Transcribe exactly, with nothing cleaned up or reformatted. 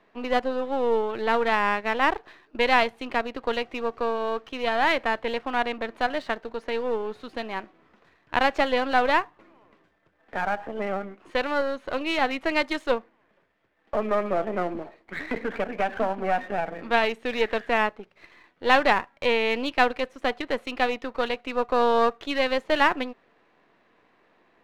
Gonbidatu dugu Laura Galar, bera Ezin Kabitu kolektiboko kidea da eta telefonoaren bertzalde sartuko zaigu zuzenean. Arratsaldeon, Laura? Arratsaldeon. Zer moduz, ongi aditzen gatiozu? Ondo, ondo, dena ondo. Eskerrik asko gonbidatzearren. Bai, zuri etortzeagatik. Laura, eh, nik aurkeztu zaitut Ezin Kabitu kolektiboko kide bezala, baina